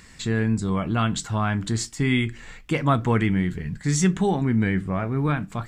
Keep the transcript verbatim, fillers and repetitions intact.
or at lunchtime, just to get my body moving, because it's important we move, right? We weren't fucking